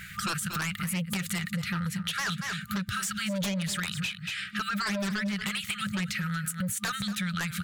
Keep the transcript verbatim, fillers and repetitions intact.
classified as a gifted and talented child, quite possibly in the genius range. However, I never did anything with my talents and stumbled through life